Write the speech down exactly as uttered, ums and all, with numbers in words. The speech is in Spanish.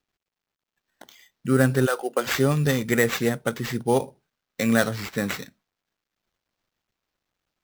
Durante la ocupación de Grecia participó en la Resistencia.